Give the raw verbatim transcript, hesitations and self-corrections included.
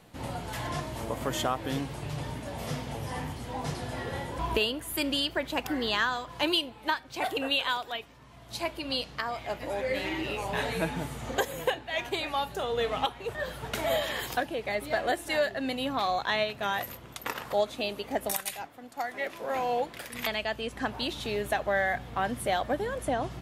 But for shopping. Thanks, Cindy, for checking me out. I mean, not checking me out, like checking me out of Old Navy. That came off totally wrong. Okay, guys, but let's do a mini haul. I got gold chain because the one I got from Target broke. And I got these comfy shoes that were on sale. Were they on sale?